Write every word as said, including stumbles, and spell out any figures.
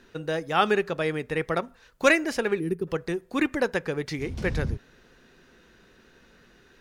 இந்த யாமிருக்க பயமே திரைப்படம் குறைந்த செலவில் எடுக்கப்பட்டு குறிப்பிடத்தக்க வெற்றியை பெற்றது.